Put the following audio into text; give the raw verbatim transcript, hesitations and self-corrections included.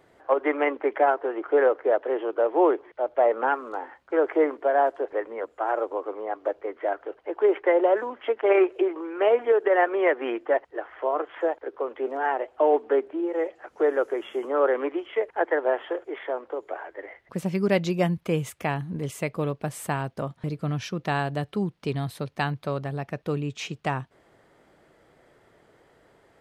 Ho dimenticato di quello che ho appreso da voi, papà e mamma, quello che ho imparato dal mio parroco che mi ha battezzato. E questa è la luce che è il meglio della mia vita, la forza per continuare a obbedire a quello che il Signore mi dice attraverso il Santo Padre. Questa figura gigantesca del secolo passato, riconosciuta da tutti, non soltanto dalla cattolicità.